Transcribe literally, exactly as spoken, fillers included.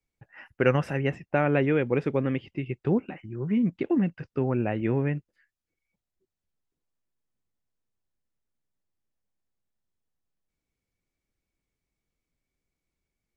pero no sabía si estaba en la lluvia, por eso cuando me dijiste, dije, ¿estuvo en la lluvia? ¿En qué momento estuvo en la lluvia?